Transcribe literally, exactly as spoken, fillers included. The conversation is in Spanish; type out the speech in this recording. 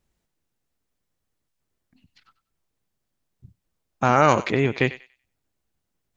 Ah, ok, ok.